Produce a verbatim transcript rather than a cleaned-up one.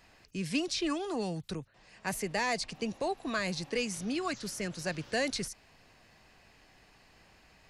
e vinte e um no outro. A cidade, que tem pouco mais de três mil e oitocentos habitantes,